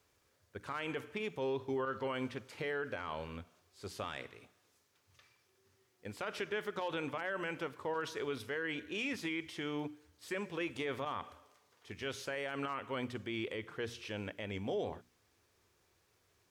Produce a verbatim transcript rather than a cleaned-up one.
the kind of people who are going to tear down society. In such a difficult environment, of course, it was very easy to simply give up, to just say, I'm not going to be a Christian anymore.